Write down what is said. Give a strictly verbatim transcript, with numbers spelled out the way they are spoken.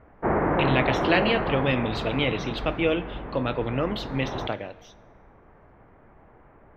En la castlania trobem els Banyeres i els Papiol com a cognoms més destacats.